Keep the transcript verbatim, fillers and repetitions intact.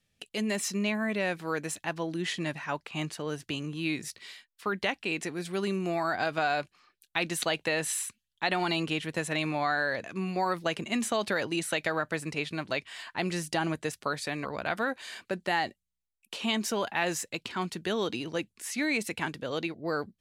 in this narrative or this evolution of how cancel is being used, for decades, it was really more of a, I dislike this, I don't want to engage with this anymore, more of like an insult or at least like a representation of like, I'm just done with this person or whatever. But that cancel as accountability, like serious accountability, where